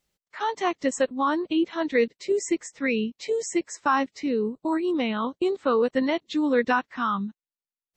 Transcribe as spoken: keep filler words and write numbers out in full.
Contact us at one eight hundred, two six three, two six five two or email info at the net jeweler dot com.